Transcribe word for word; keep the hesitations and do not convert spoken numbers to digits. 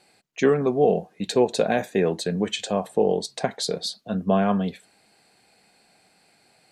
During the war, he taught at airfields in Wichita Falls, Texas and Miami.